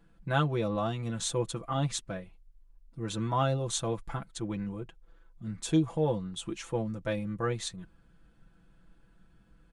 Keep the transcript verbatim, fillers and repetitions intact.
Now we are lying in a sort of ice bay. There is a mile or so of pack to windward, and two horns which form the bay embracing it.